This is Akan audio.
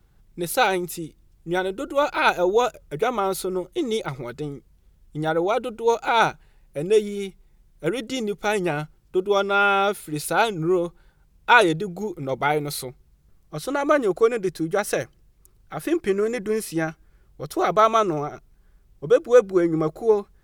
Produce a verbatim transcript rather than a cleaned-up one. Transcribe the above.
Ne saa nti, nnuane dodoɔ a ɛwɔ adwaman so no nni ahoɔden. Nyarewa dodoɔ a ɛnɛ yi ɛredi nipa nya dodoɔ naa firi saa nnuro a yɛde gu nnɔbae no so. Ɔsoro Amanyɔkuo no de to dwa sɛ, afe mpenu ne dunsia, wɔto aba ama no a, ɔbɛbuebue nnwumakuo